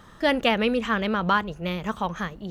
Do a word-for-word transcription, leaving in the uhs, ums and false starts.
เพื่อนแกไม่มีทางได้มาบ้านอีกแน่ถ้าของหายอีก